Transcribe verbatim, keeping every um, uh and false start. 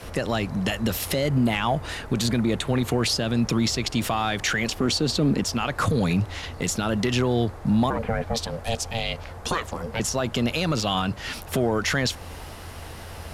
that like that the FedNow, which is going to be a twenty-four seven, three sixty-five transfer system, it's not a coin, it's not a digital monetary system, it's a platform. It's like an Amazon for transfer.